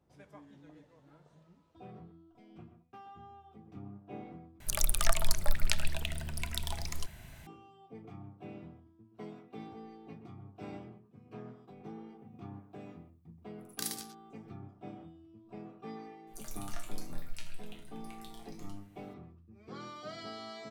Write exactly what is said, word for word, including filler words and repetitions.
C'est parti,